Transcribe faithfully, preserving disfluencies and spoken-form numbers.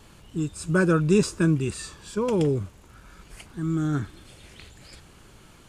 it's better this than this. So I'm uh,